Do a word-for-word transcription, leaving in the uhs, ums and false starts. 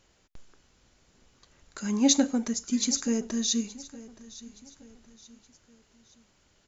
конечно фантастическая это жизнь